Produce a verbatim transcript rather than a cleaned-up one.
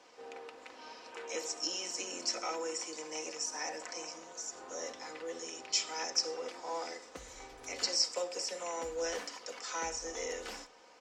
It's easy to always see the negative side of things, but I really try to work hard at just focusing on what the positive